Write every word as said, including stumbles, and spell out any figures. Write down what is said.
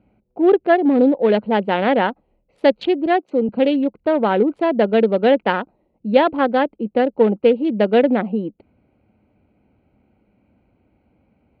कूरकर म्हणून ओळखला जाणारा सच्छिद्र चुनखडीयुक्त वाळूचा दगड वगळता या भागात इतर कोणतेही दगड नाहीत.